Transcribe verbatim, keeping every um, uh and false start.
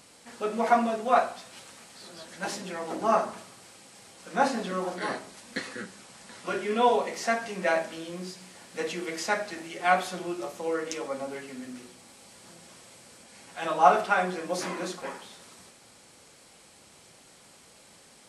But Muhammad what? Messenger of Allah. The Messenger of Allah. But you know, accepting that means that you've accepted the absolute authority of another human being. And a lot of times in Muslim discourse,